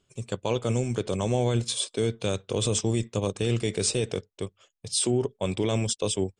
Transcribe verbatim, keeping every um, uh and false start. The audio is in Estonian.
Ametnike palganumbrid on omavalitsuse töötajate osas huvitavad eelkõige seetõttu, et suur on tulemustasu.